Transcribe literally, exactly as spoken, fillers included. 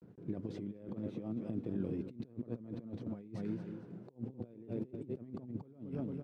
la posibilidad de conexión entre los distintos departamentos de nuestro país con Punta del Este y también con Colonia.